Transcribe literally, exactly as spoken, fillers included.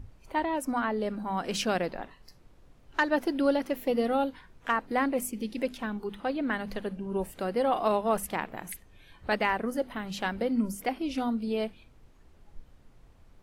بیشتر از معلم‌ها اشاره دارد. البته دولت فدرال قبلا رسیدگی به کمبودهای مناطق دورافتاده را آغاز کرده است و در روز پنجشنبه نوزدهم ژانویه